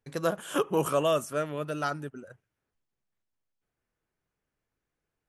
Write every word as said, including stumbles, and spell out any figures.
كده وخلاص، فاهم؟ هو ده اللي عندي بال...